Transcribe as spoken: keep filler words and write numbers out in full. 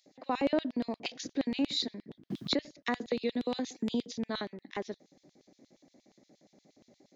required no explanation, just as the universe needs none as it